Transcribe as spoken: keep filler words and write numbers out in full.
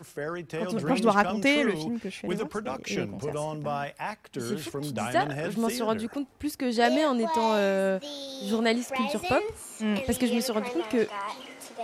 Quand je dois raconter le film que je fais, c'est fou que tu dis ça. Je m'en suis rendu compte plus que jamais en étant euh, journaliste culture pop, mm. parce que je me suis rendu compte que